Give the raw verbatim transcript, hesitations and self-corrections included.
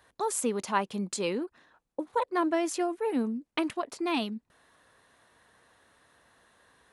I'll see what I can do. What number is your room, and what name?